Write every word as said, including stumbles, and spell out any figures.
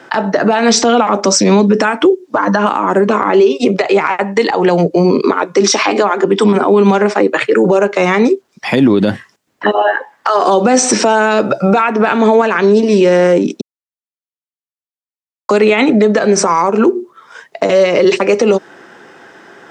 ابدا بقى انا اشتغل على التصميمات بتاعته، بعدها اعرضها عليه يبدا يعدل، او لو ما عدلش حاجه وعجبته من اول مره فيبقى خير وبركه يعني. حلو ده. اه اه بس فبعد بقى ما هو العميل يعني بنبدا نسعر له الحاجات اللي هو